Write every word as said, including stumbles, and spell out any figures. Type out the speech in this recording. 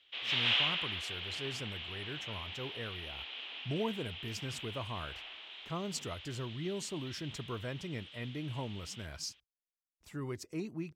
and property services in the Greater Toronto Area. More than a business with a heart, Construct is a real solution to preventing and ending homelessness. Through its eight-week